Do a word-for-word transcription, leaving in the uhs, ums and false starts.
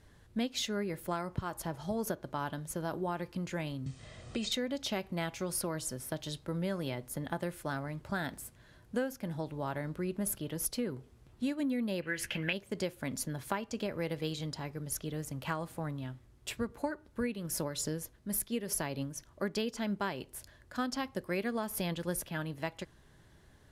Make sure your flower pots have holes at the bottom so that water can drain. Be sure to check natural sources such as bromeliads and other flowering plants. Those can hold water and breed mosquitoes too. You and your neighbors can make the difference in the fight to get rid of Asian tiger mosquitoes in California. To report breeding sources, mosquito sightings, or daytime bites, contact the Greater Los Angeles County Vector